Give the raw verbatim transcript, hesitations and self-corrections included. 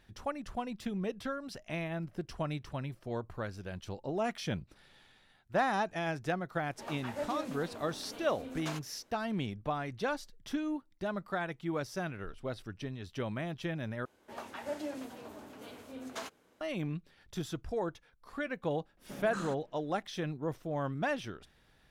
twenty twenty-two midterms and the twenty twenty-four presidential election. That as Democrats in Congress are still being stymied by just two Democratic U S senators, West Virginia's Joe Manchin and Arizona's claim to support critical federal election reform measures.